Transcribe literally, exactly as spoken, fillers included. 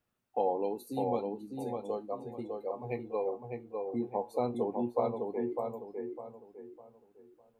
何老師問現正在錦田錦興路，勸學生早啲返屋企。